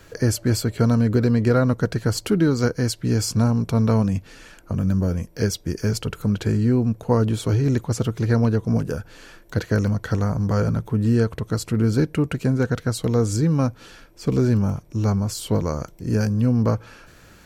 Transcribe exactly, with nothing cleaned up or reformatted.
S B S ukiwa na Migode Migerano katika studio za S B S na mtandaoni ananembani s b s dot com dot a u mkwaju Swahili. Kwa sasa tukilekea moja kwa moja katika yale makala ambayo yanakujia kutoka studio zetu, tukianzia katika swala zima swala zima la masuala ya nyumba